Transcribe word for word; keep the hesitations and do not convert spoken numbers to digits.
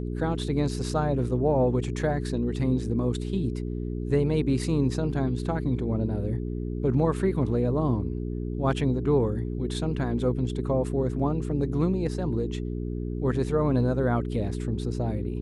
Crouched against the side of the wall which attracts and retains the most heat, they may be seen sometimes talking to one another, but more frequently alone, watching the door, which sometimes opens to call forth one from the gloomy assemblage, or to throw in another outcast from society.